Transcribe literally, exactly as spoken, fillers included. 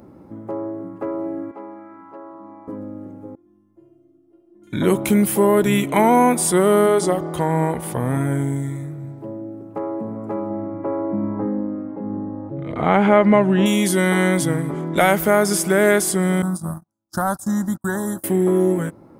Looking for the answers I can't find. I have my reasons and life has its lessons. I try to be grateful and